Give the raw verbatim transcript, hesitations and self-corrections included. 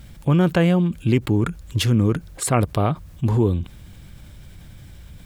ᱚᱱᱟ ᱛᱟᱭᱚᱢ ᱞᱤᱯᱩᱨ, ᱡᱷᱩᱱᱩᱨ, ᱥᱟᱲᱯᱟ, ᱵᱷᱩᱣᱟᱹᱝ᱾